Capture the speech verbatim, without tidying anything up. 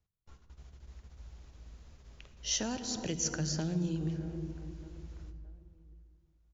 Шар с предсказаниями.